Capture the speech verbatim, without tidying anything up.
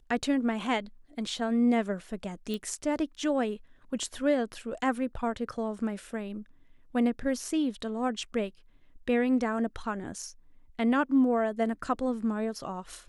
I turned my head and shall never forget the ecstatic joy which thrilled through every particle of my frame when I perceived a large brig bearing down upon us, and not more than a couple of miles off.